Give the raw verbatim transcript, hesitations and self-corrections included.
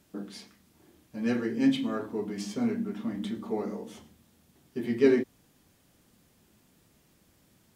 and every inch mark will be centered between two coils. If you get a